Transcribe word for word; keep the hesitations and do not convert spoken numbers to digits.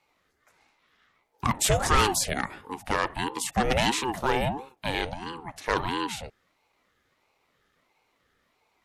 There are two claims here. We've got a discrimination claim and a retaliation.